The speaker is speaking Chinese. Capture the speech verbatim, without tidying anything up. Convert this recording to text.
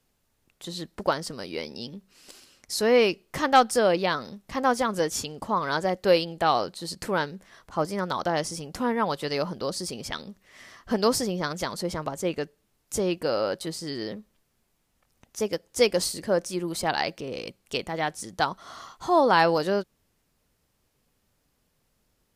就是不管什么原因。所以看到这样看到这样子的情况，然后再对应到就是突然跑进到脑袋的事情，突然让我觉得有很多事情想很多事情想讲，所以想把这个这个就是这个这个时刻记录下来给给大家知道。后来我就